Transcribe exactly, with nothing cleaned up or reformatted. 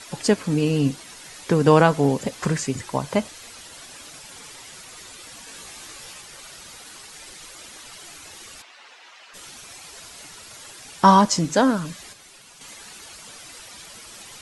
억제품이 또 너라고 부를 수 있을 것 같아? 아, 진짜?